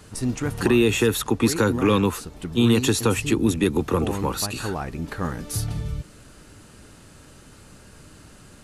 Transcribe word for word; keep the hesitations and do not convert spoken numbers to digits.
Kryje się w skupiskach glonów i nieczystości u zbiegu prądów morskich.